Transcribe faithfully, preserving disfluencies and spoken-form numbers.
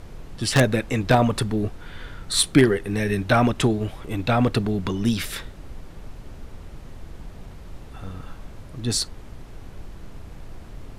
Just had that indomitable spirit and that indomitable, indomitable belief. Uh, I'm just